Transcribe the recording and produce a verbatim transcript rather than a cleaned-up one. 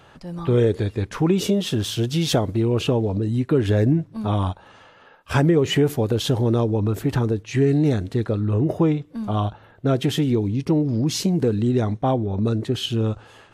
对吗？对对对，出离心是实际上比如说我们一个人、嗯、啊还没有学佛的时候呢，我们非常的眷恋这个轮回、嗯、啊，那就是有一种无形的力量把我们就是